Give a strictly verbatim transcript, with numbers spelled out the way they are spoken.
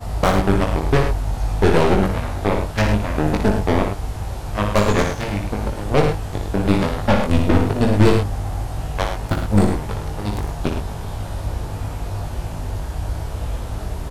ba mươi tư năm tổ chức từ đầu năm hai nghìn không trăm hai mươi mốt. Vào thời điểm hai nghìn không trăm hai mươi mốt, công ty có một nghìn bốn trăm nhân viên